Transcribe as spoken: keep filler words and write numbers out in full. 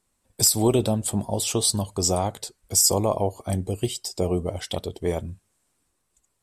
Es wurde dann vom Ausschuss noch gesagt, es solle auch ein Bericht darüber erstattet werden.